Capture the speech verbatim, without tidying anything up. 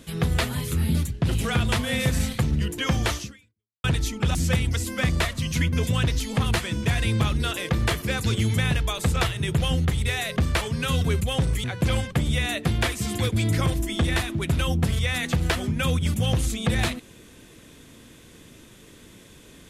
The problem is, you dudes treat the one that you love same respect that you treat the one that you humping. That ain't about nothing. If ever you mad about something, it won't be that. Oh no, it won't be. I don't be at places where we comfy at with no biatch. Oh no, you won't see that.